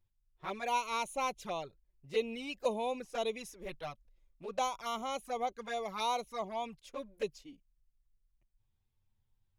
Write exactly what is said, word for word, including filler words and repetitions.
हमरा आशा छल जे नीक होम सर्विस भेटत, मुदा अहाँ सभक व्यवहारसँ हम क्षुब्ध छी।